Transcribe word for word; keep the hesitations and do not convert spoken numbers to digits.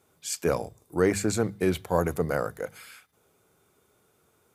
Still, racism is part of America.